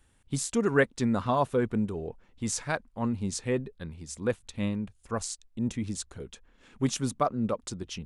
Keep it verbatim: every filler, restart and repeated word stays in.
He stood erect in the half-open door, his hat on his head and his left hand thrust into his coat, which was buttoned up to the chin.